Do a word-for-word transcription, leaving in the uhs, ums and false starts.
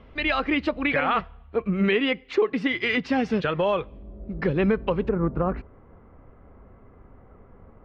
मेरी आखिरी इच्छा पूरी करेंगे। मेरी एक छोटी सी इच्छा है सर। चल बोल। गले में पवित्र रुद्राक्ष